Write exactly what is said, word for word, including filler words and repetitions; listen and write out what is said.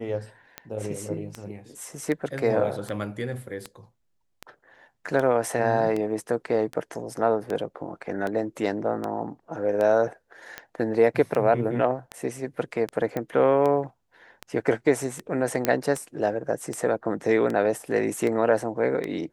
Deberías, Sí, deberías, sí, deberías, deberías. sí, sí, Es porque, bueno eso, se ah, mantiene fresco. claro, o sea, Ujú. yo he visto que hay por todos lados, pero como que no le entiendo, ¿no? La verdad, tendría que probarlo, ¿no? Sí, sí, porque, por ejemplo, yo creo que si uno se engancha, la verdad sí se va, como te digo, una vez le di cien horas a un juego y